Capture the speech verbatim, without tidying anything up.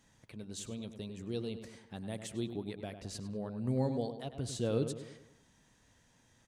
into the swing of things, really. And next week we'll get back to some more normal episodes.